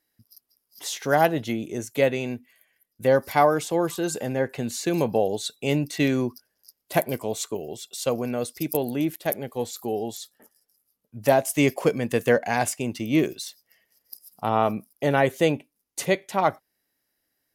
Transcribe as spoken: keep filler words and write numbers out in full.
strategy is getting their power sources and their consumables into technical schools. So when those people leave technical schools, that's the equipment that they're asking to use. Um, and I think TikTok